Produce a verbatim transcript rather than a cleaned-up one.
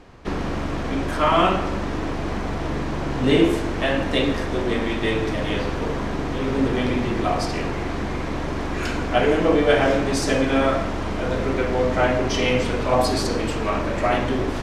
We can't live and think the way we did ten years ago, even the way we did last year. I remember we were having this seminar at the cricket board trying to change the club system in Sri Lanka, trying to